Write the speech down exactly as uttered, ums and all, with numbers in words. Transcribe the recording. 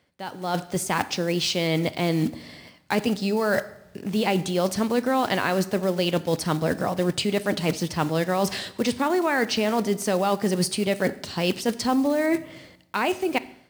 that loved the saturation. And I think you were the ideal Tumblr girl and I was the relatable Tumblr girl. There were two different types of Tumblr girls, which is probably why our channel did so well, because it was two different types of Tumblr. I think